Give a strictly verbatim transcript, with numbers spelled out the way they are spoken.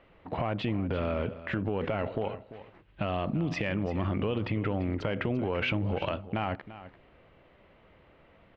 跨境的直播带货。呃，目前我们很多的听众在中国生活，那